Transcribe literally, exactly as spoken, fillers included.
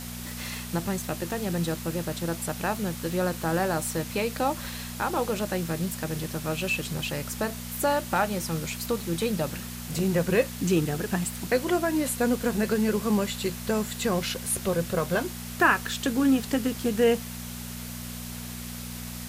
Na Państwa pytania będzie odpowiadać radca prawny Wioletta Lelas-Piejko, a Małgorzata Iwanicka będzie towarzyszyć naszej ekspertce. Panie są już w studiu. Dzień dobry. Dzień dobry. Dzień dobry Państwu. Regulowanie stanu prawnego nieruchomości to wciąż spory problem? Tak, szczególnie wtedy, kiedy